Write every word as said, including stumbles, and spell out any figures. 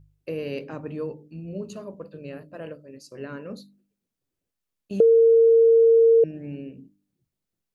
eh, abrió muchas oportunidades para los venezolanos y mm,